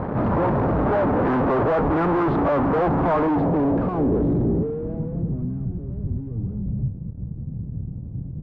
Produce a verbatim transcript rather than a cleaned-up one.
and for what members of both parties in Congress